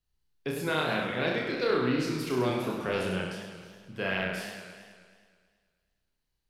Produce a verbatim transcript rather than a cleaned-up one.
It's not happening, and I think that there are reasons to run for president that